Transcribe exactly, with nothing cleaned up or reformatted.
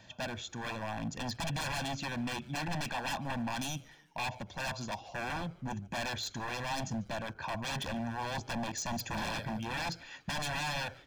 better storylines, and it's going to be a lot easier to make. You're going to make a lot more money off the playoffs as a whole with better storylines and better coverage and rules that make sense to American viewers than there are